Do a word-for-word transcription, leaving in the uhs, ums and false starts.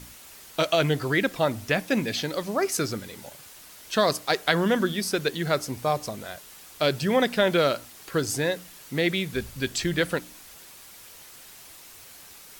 a, an agreed upon definition of racism anymore. Charles, I, I remember you said that you had some thoughts on that. Uh, do you want to kind of present maybe the, the two different